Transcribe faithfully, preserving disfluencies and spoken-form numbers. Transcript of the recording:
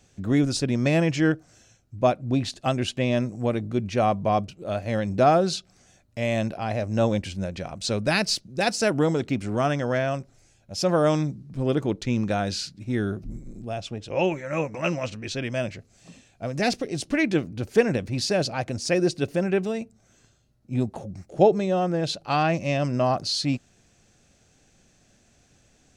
Agree with the city manager, but we understand what a good job Bob uh, Herron does, and I have no interest in that job. So that's that's that rumor that keeps running around. Uh, some of our own political team guys here last week said, oh, you know, Glenn wants to be city manager. I mean, that's it's pretty de- definitive. He says, I can say this definitively. You qu- quote me on this. I am not seeking.